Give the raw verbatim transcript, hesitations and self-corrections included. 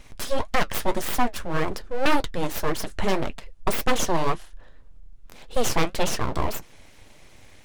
T X with a search warrant might be a source of panic, especially if he shrugged his shoulders.